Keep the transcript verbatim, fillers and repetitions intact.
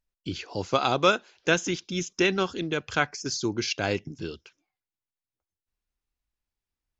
Ich hoffe aber, dass sich dies dennoch in der Praxis so gestalten wird.